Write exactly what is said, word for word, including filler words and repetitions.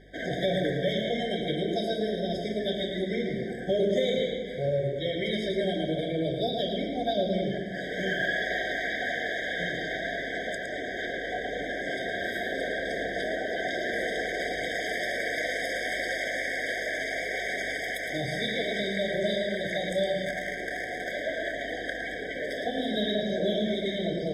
Que nunca se ve así completamente unido. ¿Por qué? Porque, mire señora, porque los dos del mismo lado mismo. Así que no tengo problema con esa cosa. ¿Cómo no tengo problema que tiene los